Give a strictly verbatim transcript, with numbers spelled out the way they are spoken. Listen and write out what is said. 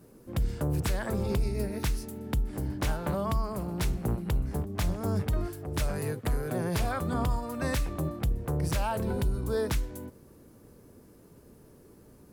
For ten years alone, uh, thought you couldn't have known it, 'cause I do it.